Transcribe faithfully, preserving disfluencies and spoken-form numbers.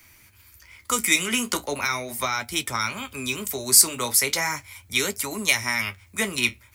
Câu chuyện liên tục ồn ào và thi thoảng những vụ xung đột xảy ra giữa chủ nhà hàng, doanh nghiệp